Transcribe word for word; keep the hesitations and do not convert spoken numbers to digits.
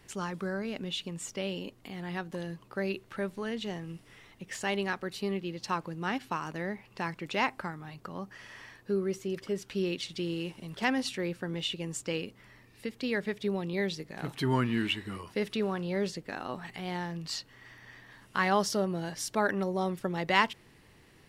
library at Michigan State, and I have the great privilege and exciting opportunity to talk with my father, Doctor Jack Carmichael, who received his P H D in chemistry from Michigan State fifty or fifty-one years ago. fifty-one years ago. fifty-one years ago. And I also am a Spartan alum for my bachelor's.